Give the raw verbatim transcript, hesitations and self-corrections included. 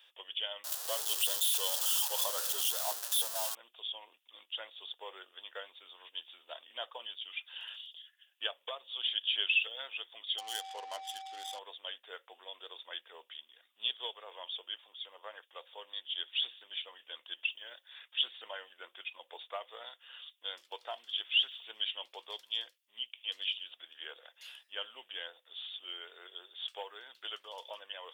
powiedziałem, bardzo często o charakterze ambicjonalnym. To są często spory wynikające z różnicy zdań. I na koniec już ja bardzo się cieszę, że funkcjonuję w formacji, w której są rozmaite poglądy, rozmaite opinie. Nie wyobrażam sobie funkcjonowania w Platformie, gdzie wszyscy myślą identycznie, wszyscy mają identyczną postawę, bo tam, gdzie wszyscy myślą podobnie, nikt nie myśli zbyt wiele. Ja lubię spory, byleby one miały